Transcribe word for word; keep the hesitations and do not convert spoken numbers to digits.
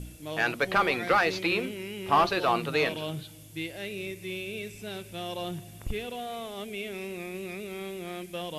and becoming dry steam passes on to the engines.